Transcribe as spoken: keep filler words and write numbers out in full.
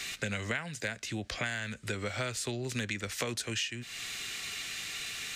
Then around that, you will plan the rehearsals, maybe the photo shoot.